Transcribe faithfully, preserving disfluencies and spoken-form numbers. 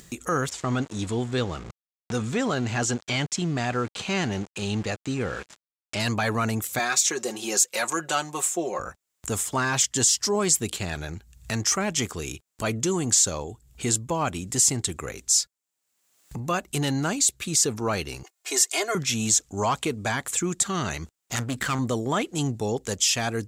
the Earth from an evil villain. The villain has an antimatter cannon aimed at the Earth, and by running faster than he has ever done before, the Flash destroys the cannon, and tragically, by doing so, his body disintegrates. But in a nice piece of writing, his energies rocket back through time and become the lightning bolt that shattered